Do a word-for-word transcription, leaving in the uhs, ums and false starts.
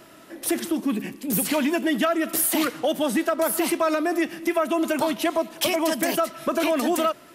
Pse kështu do kjo lindet me ngjarjet kur opozita braktisë parlamentit ti vazhdon të tregoj qepët, të tregoj pesat, të tregoj hudhrat.